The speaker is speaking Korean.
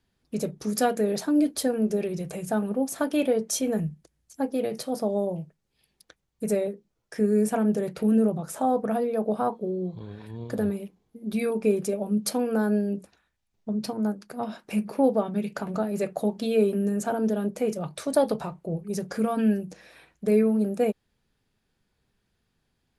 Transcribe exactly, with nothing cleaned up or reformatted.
이제 부자들, 상류층들을 이제 대상으로 사기를 치는, 사기를 쳐서 이제 그 사람들의 돈으로 막 사업을 하려고 하고, 음, 그다음에 뉴욕에 이제 엄청난 엄청난 아, 뱅크 오브 아메리카인가 이제 거기에 있는 사람들한테 이제 막 투자도 받고 이제 그런 내용인데